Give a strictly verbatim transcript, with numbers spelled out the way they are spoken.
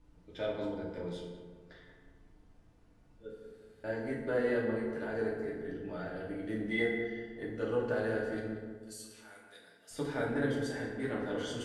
كنتش عارف اظبط التوازن. فجيت بقى ايه اما جبت العجلة الم- الرجلين دي اتدربت عليها فين؟ في السطح عندنا، السطح عندنا مش مساحة كبيرة، ما تعرفش